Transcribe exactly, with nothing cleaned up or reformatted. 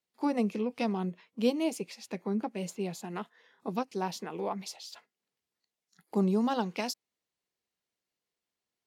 kuitenkin lukemaan Genesiksestä, kuinka vesi ja sana ovat läsnä luomisessa. Kun Jumalan käs